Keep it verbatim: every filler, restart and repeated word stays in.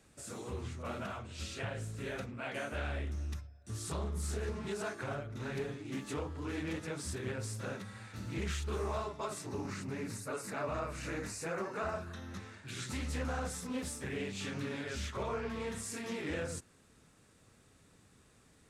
Служба нам счастье нагадай. Солнце незакатное и теплый ветер с веста, и штурвал послушный в стосковавшихся руках. Ждите нас, невстреченные школьницы, невесты.